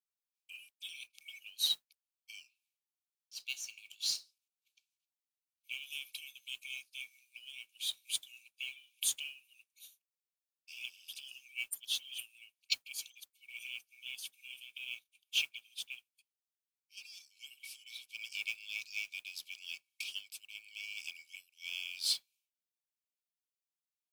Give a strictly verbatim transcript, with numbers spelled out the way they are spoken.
Spicy noodles. I love trying to make anything new ever since going with the old style. Never thrown away for the sauce around. Check this out, this booty has been nice for another day. Chicken and stuff. I don't know what food I've been eating lately that has been like comforting me in weird ways.